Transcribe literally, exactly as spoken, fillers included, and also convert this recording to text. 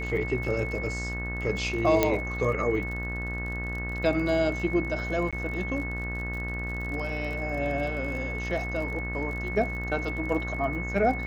فرقتين ثلاثه بس، كانش كتار قوي. كان في جود دخلاوي في فرقته وشحته واوكا وارتيجا، الثلاثه دول برضو كانوا عاملين فرقه.